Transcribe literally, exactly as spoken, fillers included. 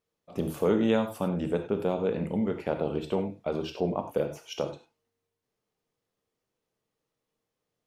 Ab dem Folgejahr fanden die Wettbewerbe in umgekehrter Richtung, also stromabwärts, statt.